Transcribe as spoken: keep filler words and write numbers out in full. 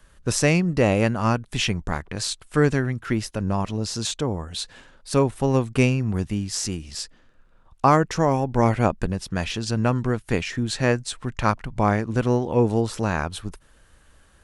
The same day an odd fishing practice further increased the Nautilus's stores, so full of game were these seas. Our trawl brought up in its meshes a number of fish whose heads were topped by little oval slabs with